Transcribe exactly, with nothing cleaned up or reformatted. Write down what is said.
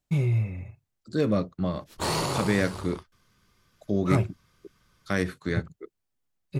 ええ、例えば、まあ、壁役、攻撃、はい。回復役、